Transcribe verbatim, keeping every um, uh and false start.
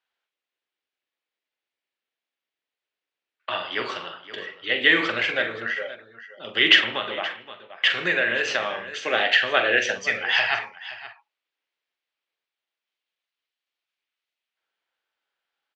啊，有可能，对，也也有可能是那种就是呃围城嘛，对吧？城内的人想出来，城外的人想进来。